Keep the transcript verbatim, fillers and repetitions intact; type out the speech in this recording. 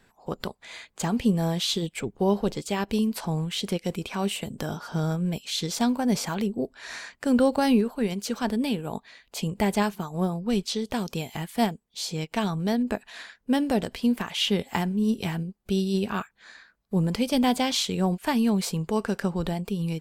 活动。奖品呢是主播或者嘉宾从世界各地挑选的和美食相关的小礼物。更多关于会员计划的内容，请大家访问未知到点 F M 斜杠 member， member 的拼法是 M E M B E R。我们推荐大家使用泛用型播客客户端订阅